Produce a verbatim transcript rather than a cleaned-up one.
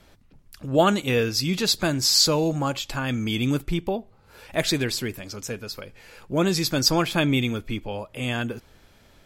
One is you just spend so much time meeting with people. Actually, there's three things. Let's say it this way. One is you spend so much time meeting with people, and